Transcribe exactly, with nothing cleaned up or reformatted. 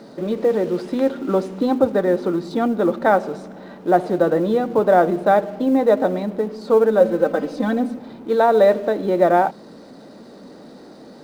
Permite reducir los tiempos de resolución de los casos. La ciudadanía podrá avisar inmediatamente sobre las desapariciones y la alerta llegará